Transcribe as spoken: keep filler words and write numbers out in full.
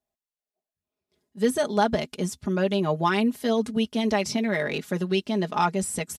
Visit Lubbock is promoting a wine-filled weekend itinerary for the weekend of August sixth